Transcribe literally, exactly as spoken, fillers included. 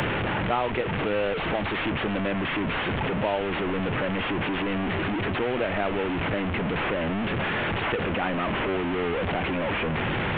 They'll get the sponsorships and the memberships. The bowlers will win the premierships. It's all about how well your team can defend, set the game up for your attacking option.